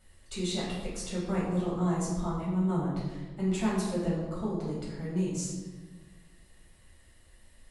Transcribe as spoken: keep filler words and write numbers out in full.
Touchette fixed her bright little eyes upon him a moment, and transferred them coldly to her niece.